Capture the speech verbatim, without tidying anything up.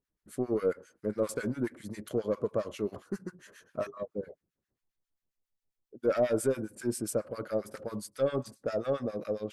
Il faut, heu, maintenant c'est à nous de cuisiner trois repas par jour. Alors, heu de A à Z, tu sais, c'est ça prend quand ça prend du temps, du talent, alors alors